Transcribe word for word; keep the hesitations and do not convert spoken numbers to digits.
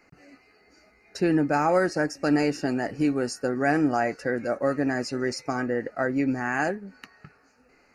To Neubauer's explanation that he was the Rennleiter, the organizer responded, "Are you mad?".